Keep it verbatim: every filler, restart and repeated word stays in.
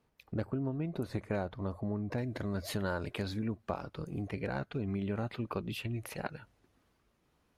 Da quel momento si è creata una comunità internazionale che ha sviluppato, integrato e migliorato il codice iniziale.